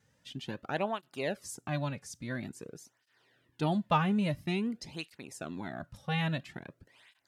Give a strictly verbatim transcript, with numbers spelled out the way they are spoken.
relationship. I don't want gifts. I want experiences. Don't buy me a thing. Take me somewhere. Plan a trip.